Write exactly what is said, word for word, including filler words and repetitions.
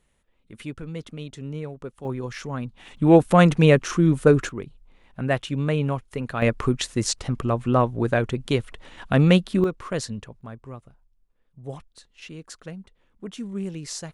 If you permit me to kneel before your shrine, you will find me a true votary, and that you may not think I approach this temple of love without a gift, I make you a present of my brother." "What?" she exclaimed. "Would you really sacrifice